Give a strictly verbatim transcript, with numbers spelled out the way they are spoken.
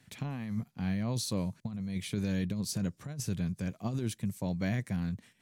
time, I also want to make sure that I don't set a precedent that others can fall back on